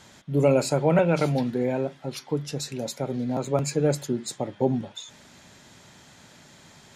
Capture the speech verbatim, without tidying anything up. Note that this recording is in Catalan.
Durant la Segona Guerra Mundial els cotxes i les terminals van ser destruïts per bombes.